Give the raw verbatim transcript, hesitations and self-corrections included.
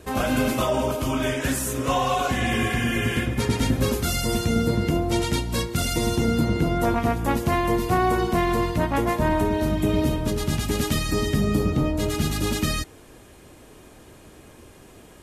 الموت لإسرائيل.